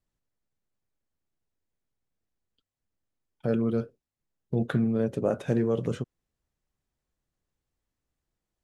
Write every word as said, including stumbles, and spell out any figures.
حلو ده. ممكن تبعتها لي برضه اشوف.